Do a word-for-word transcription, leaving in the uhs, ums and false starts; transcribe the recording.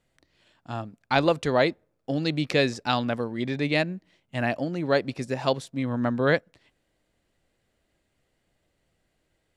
Um, I love to write only because I'll never read it again, and I only write because it helps me remember it.